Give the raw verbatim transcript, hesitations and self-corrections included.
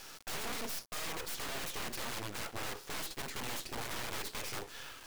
I think the style of cinematic storytelling that were first introduced in the holiday special